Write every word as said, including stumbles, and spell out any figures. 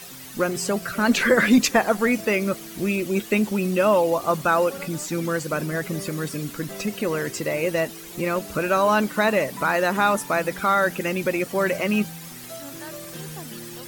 runs so contrary to everything we, we think we know about consumers, about American consumers in particular today, that, you know, put it all on credit, buy the house, buy the car, can anybody afford anything?